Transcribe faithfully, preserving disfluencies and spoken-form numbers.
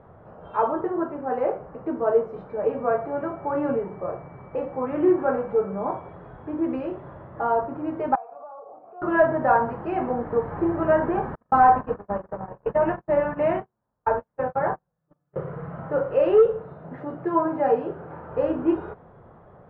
আবর্তন গতির ফলে একটি বলের সৃষ্টি হয়। এই বলটি হলো কোরিওলিস বল। এই কোরিওলিস বলের জন্য পৃথিবী পৃথিবীতে বায়ুপ্রবাহ উত্তর গোলার্ধে ডান দিকে এবং দক্ষিণ গোলার্ধে বাঁ দিকে প্রবাহিত হয়। এটা হলো ফেরাডের আবিষ্কার করা সূত্র। তো এই সূত্র অনুযায়ী এই দিক